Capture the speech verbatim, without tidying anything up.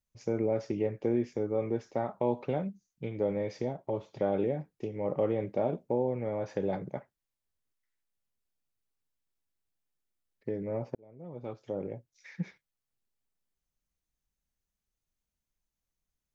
Entonces la siguiente dice, ¿dónde está Auckland? Indonesia, Australia, Timor Oriental o Nueva Zelanda. ¿Qué es Nueva Zelanda o es Australia?